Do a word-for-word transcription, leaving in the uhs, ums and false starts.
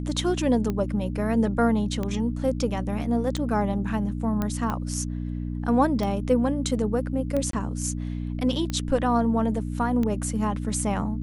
The children of the Wickmaker and the Burney children played together in a little garden behind the former's house, and one day they went into the Wickmaker's house, and each put on one of the fine wigs he had for sale.